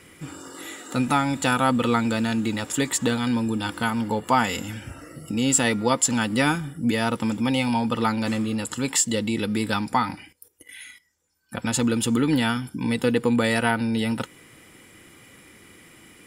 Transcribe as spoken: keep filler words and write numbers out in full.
tentang cara berlangganan di Netflix dengan menggunakan GoPay. Ini saya buat sengaja biar teman-teman yang mau berlangganan di Netflix jadi lebih gampang. Karena sebelum-sebelumnya metode pembayaran yang ter